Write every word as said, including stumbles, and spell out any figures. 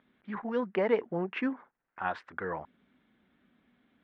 You will get it, won't you? Asked the girl.